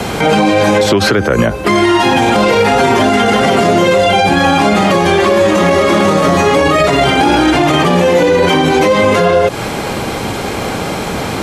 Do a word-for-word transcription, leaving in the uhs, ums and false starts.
Susretanja.